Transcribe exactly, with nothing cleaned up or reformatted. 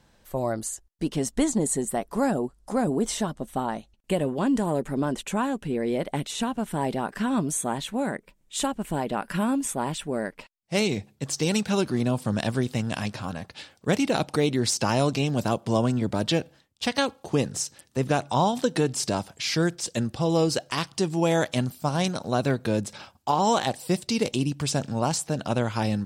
forms. Because businesses that grow, grow with Shopify. Get a one dollar per month trial period at shopify.com slash work. Shopify.com slash work. Hey, it's Danny Pellegrino from Everything Iconic. Ready to upgrade your style game without blowing your budget? Check out Quince. They've got all the good stuff, shirts and polos, activewear, and fine leather goods, all at fifty to eighty percent less than other high-end